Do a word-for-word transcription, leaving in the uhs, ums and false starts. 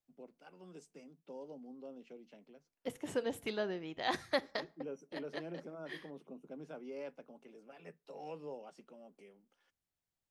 importar dónde estén, todo mundo anda en short y chanclas. Es que es un estilo de vida. Y los, y los señores que andan así como con su camisa abierta, como que les vale todo, así como que